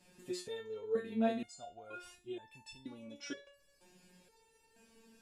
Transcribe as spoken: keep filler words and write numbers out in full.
this family already, maybe it's not worth, you know, continuing the trip.